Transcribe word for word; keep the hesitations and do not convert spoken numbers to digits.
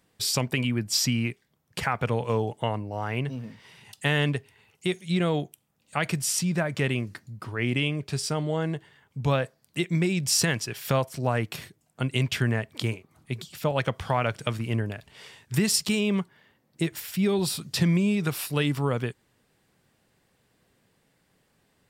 something you would see capital O online. Mm-hmm. And it, you know, I could see that getting grating to someone, but it made sense. It felt like an internet game. It felt like a product of the internet. This game, it feels, to me, the flavor of it